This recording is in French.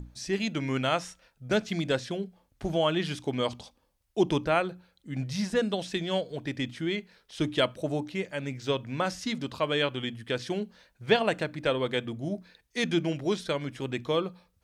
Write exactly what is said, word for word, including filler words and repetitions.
Série de menaces, d'intimidations pouvant aller jusqu'au meurtre. Au total, une dizaine d'enseignants ont été tués, ce qui a provoqué un exode massif de travailleurs de l'éducation vers la capitale Ouagadougou et de nombreuses fermetures d'écoles